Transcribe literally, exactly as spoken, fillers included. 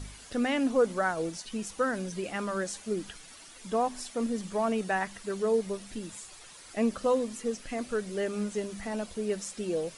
To manhood roused, he spurns the amorous flute, doffs from his brawny back the robe of peace, and clothes his pampered limbs in panoply of steel,